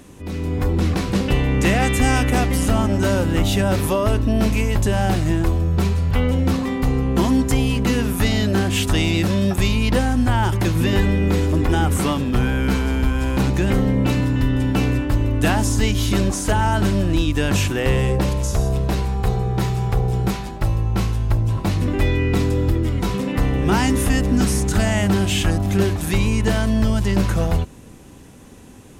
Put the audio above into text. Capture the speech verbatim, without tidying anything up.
Der Tag absonderlicher Wolken geht dahin und die Gewinner streben wieder nach Gewinn und nach Vermögen, das sich in Zahlen niederschlägt. Mein Fitnesstrainer schüttelt wieder nur den Kopf.